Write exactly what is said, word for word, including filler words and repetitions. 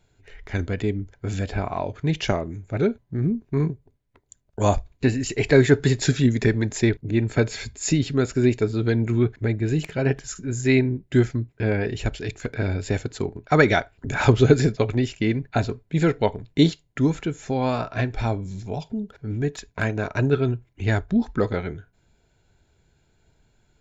Kann bei dem Wetter auch nicht schaden. Warte. Mhm. Mhm. Oh, das ist echt, glaube ich, ein bisschen zu viel Vitamin C. Jedenfalls verziehe ich immer das Gesicht. Also wenn du mein Gesicht gerade hättest sehen dürfen, äh, ich habe es echt äh, sehr verzogen. Aber egal, darum soll es jetzt auch nicht gehen. Also, wie versprochen, ich durfte vor ein paar Wochen mit einer anderen ja, Buchbloggerin